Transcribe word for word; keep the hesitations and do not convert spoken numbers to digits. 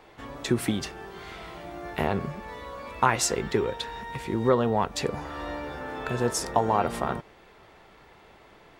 two feet. And I say do it if you really want to, because it's a lot of fun.